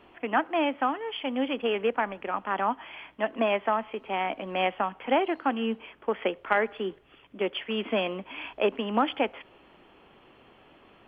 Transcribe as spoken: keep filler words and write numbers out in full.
Notre maison, là, chez nous, j'ai été élevée par mes grands-parents. Notre maison, c'était une maison très reconnue pour ses parties de cuisine. Et puis moi, j'étais